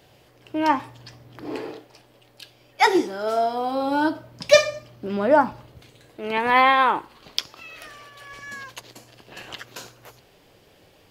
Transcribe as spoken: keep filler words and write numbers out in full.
Nha. Ít lượt kích. Mình mới rồi. Nha nào.